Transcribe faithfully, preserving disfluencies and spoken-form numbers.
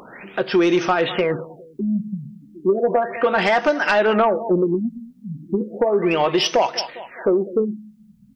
uh, to eighty-five cents. Whether that's going to happen, I don't know. Keep closing all the stocks. So